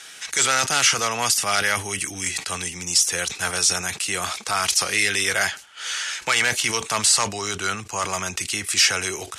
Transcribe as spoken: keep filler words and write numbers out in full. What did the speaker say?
Közben a társadalom azt várja, hogy új tanügyminisztert nevezzenek ki a tárca élére. Mai meghívottam Szabó Ödön, parlamenti képviselő,